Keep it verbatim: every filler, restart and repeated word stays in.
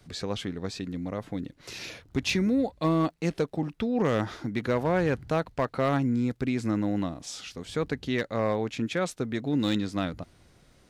Басилашвили в осеннем марафоне. Почему э, эта культура беговая так пока не признана у нас? Что все-таки э, очень часто бегун, ну, я не знаю, там,